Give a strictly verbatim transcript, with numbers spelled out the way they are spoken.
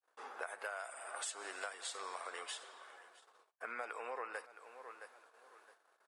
بعد رسول الله صلى الله عليه وسلم. أما الأمور التي